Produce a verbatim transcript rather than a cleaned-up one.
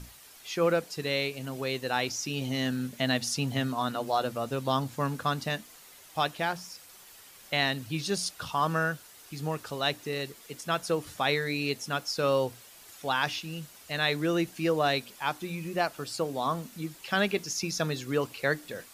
showed up today in a way that I see him, and I've seen him on a lot of other long form content podcasts. And he's just calmer. He's more collected. It's not so fiery. It's not so flashy. And I really feel like after you do that for so long, you kind of get to see some of his real character.